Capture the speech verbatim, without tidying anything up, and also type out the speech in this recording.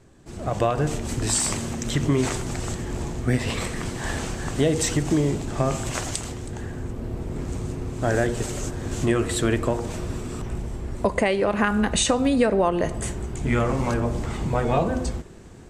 about it. This keep me waiting. Yeah, it's keep me hot. I like it. New York is very cold. Okay, Orhan, show me your wallet. You are on my my wallet?